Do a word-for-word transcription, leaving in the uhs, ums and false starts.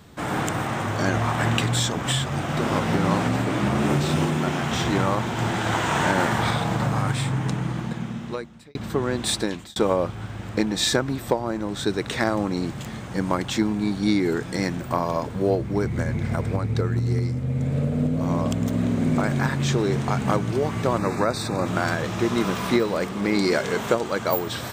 And I get so psyched up, you know, so much, you know. And, gosh, like take for instance, uh, in the semifinals of the county in my junior year in uh, Walt Whitman at one thirty-eight, uh, I actually I, I walked on a wrestling mat. It didn't even feel like me. It felt like I was